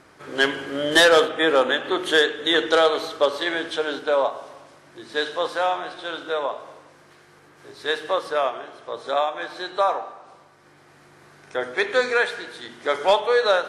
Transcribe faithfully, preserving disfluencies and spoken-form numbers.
неразбирането, че ние трябва да се спасиме чрез дела. Не се спасяваме чрез дела. Не се спасяваме, спасяваме се даром. Каквито и грешници, каквото и да е